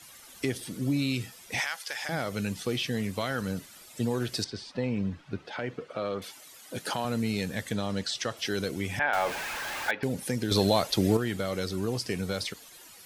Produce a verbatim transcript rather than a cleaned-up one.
if we have to have an inflationary environment in order to sustain the type of economy and economic structure that we have, I don't think there's a lot to worry about as a real estate investor.